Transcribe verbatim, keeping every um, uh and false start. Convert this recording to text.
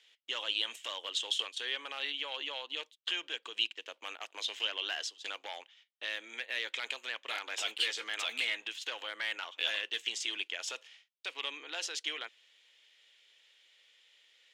göra jämförelser och sånt. Så jag menar, jag, jag, jag tror böcker är viktigt att man, att man som förälder läser för sina barn. Eh, jag klankar inte ner på det, André, så inte det som jag menar. Tack. Men du förstår vad jag menar. Ja. Eh, det finns olika. Så att, så får de läsa i skolan.